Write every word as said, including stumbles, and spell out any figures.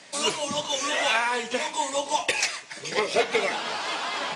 ロコロコロコロコロコ。さっきから